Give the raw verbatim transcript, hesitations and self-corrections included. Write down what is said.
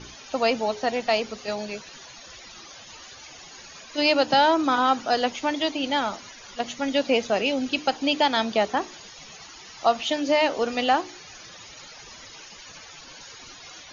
तो भाई बहुत सारे टाइप होते होंगे। तो ये बता, महा लक्ष्मण जो थी ना, लक्ष्मण जो थे सॉरी, उनकी पत्नी का नाम क्या था? ऑप्शंस है उर्मिला,